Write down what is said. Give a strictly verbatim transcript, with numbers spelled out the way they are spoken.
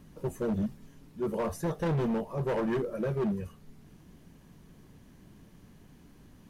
approfondie devra certainement avoir lieu à l'avenir.